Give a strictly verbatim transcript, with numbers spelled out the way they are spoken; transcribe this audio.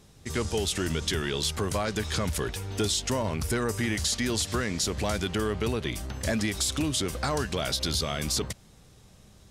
Upholstery materials provide the comfort, the strong therapeutic steel springs supply the durability, and the exclusive hourglass design supply